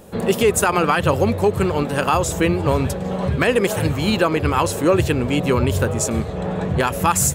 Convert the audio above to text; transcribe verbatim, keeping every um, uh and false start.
Ich gehe jetzt da mal weiter rumgucken und herausfinden und melde mich dann wieder mit einem ausführlichen Video, nicht an diesem ja, fast